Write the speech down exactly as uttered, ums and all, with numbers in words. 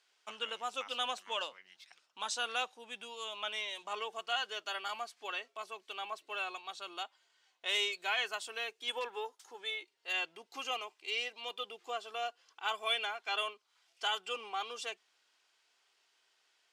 আলহামদুলিল্লাহ পাঁচ ওয়াক্ত নামাজ পড়ো মাশাআল্লাহ খুবই মানে ভালো কথা যে তারা নামাজ পড়ে পাঁচ ওয়াক্ত নামাজ পড়ে মাশাআল্লাহ এই গায়েস আসলে কি বলবো খুবই দুঃখজনক এর মতো দুঃখ আসলে আর হয় না কারণ চারজন মানুষ এক